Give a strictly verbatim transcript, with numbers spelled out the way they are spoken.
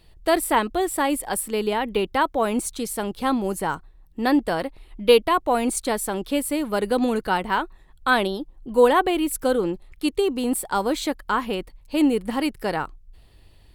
तर sample size असलेल्या data पॉइंट्सची संख्या मोजा नंतर डेटा पॉइंट्सच्या संख्येचे वर्गमूळ काढा आणि गोळाबेरीज करून किती बिन्स आवश्यक आहेत हे निर्धारित करा.